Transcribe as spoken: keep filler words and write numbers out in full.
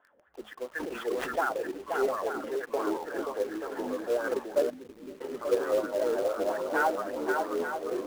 che ci consente di comunicare